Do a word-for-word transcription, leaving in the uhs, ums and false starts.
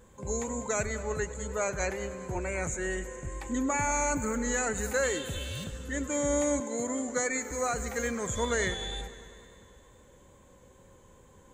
গৰু গাড়ী বোলে কিবা গাড়ী বনাই আছে, ইমান ধুনীয়া হৈছে দেই। কিন্তু গৰু গাড়ীটো আজিকালি নচলে।